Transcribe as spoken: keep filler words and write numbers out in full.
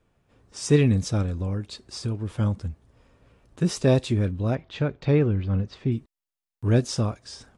sitting inside a large silver fountain. This statue had black Chuck Taylors on its feet, red socks,